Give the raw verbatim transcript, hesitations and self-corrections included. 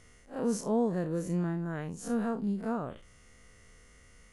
That was all that was in my mind, so help me God.